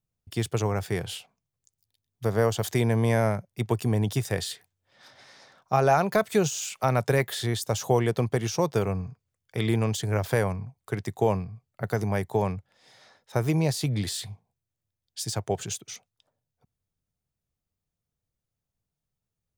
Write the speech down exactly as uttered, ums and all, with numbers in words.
πεζογραφίας. Βεβαίως αυτή είναι μια υποκειμενική θέση. Αλλά αν κάποιος ανατρέξει στα σχόλια των περισσότερων Ελλήνων συγγραφέων, κριτικών, ακαδημαϊκών, θα δει μια σύγκληση στις απόψεις τους.